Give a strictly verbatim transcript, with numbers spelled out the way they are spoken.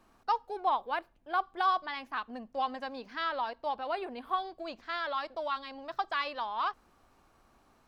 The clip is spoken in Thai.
ก็กูบอกว่ารอบๆแมลงสาบหนึ่งตัวมันจะมีอีกห้าร้อยตัวแปลว่าอยู่ในห้องกูอีกห้าร้อยตัวไงมึงไม่เข้าใจหรอ